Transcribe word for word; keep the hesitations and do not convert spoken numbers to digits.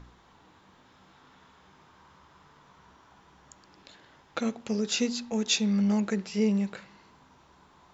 как получить очень много денег